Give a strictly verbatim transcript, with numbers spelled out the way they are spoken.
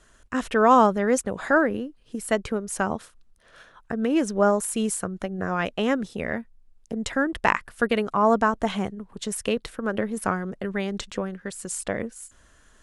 After all, there is no hurry, he said to himself. I may as well see something now I am here, and turned back, forgetting all about the hen, which escaped from under his arm and ran to join her sisters.